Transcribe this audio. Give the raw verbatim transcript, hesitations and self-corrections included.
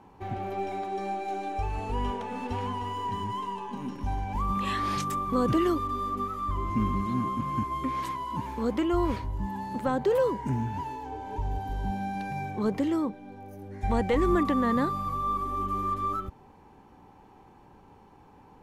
వదులు వదులు వదులు వదులు వదలమంటున్నానా?